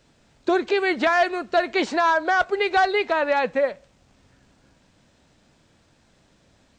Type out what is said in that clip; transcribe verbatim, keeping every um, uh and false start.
तुर्की में जाए नू तरकिश ना, मैं अपनी गल नहीं कर रहा थे।